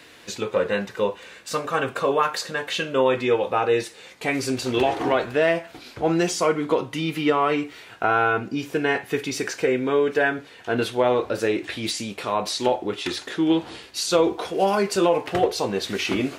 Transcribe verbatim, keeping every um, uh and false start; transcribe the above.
just look identical. Some kind of coax connection, no idea what that is. Kensington lock right there. On this side we've got D V I, um, Ethernet, fifty-six K modem, and as well as a P C card slot, which is cool. So quite a lot of ports on this machine.